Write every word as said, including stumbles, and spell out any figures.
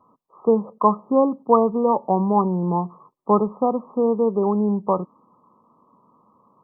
Se escogió el pueblo homónimo por ser sede de un importante